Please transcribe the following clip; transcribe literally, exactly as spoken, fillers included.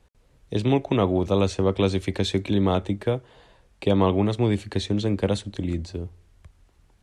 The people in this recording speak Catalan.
És molt coneguda la seva classificació climàtica que amb algunes modificacions encara s'utilitza.